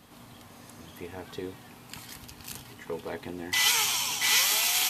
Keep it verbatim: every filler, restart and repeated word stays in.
if you have to. Drill back in there.